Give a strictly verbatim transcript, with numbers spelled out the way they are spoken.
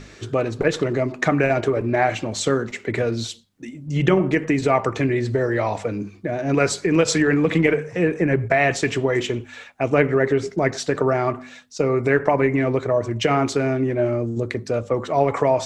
but it's basically going to come down to a national search, because you don't get these opportunities very often uh, unless unless you're looking at it in a bad situation. Athletic directors like to stick around, so they're probably you know look at Arthur Johnson, you know look at uh, folks all across